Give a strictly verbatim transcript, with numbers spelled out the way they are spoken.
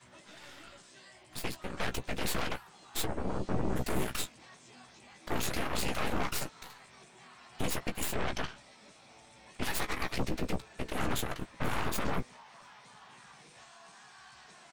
Sitten kaikki piti saada suunnilleen tyhjäksi. Toisella on siitä hyväksi. Niin se piti syödä. Ja se piti, piti, piti, piti aina syödä. Vähän syödä.